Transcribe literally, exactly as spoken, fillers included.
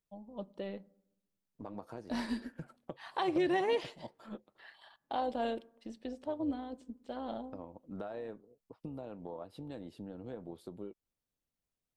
어, 어때? 막막하지. 아, 그래? 아, 다 비슷비슷하구나, 진짜. 어, 나의 훗날 뭐 한 십 년, 이십 년 후의 모습을